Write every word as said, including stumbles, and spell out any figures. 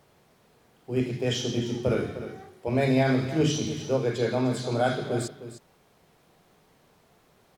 Uvijek je teško biti prvi. Po meni, jedan od ključnih događaja u Domovinskom ratu koji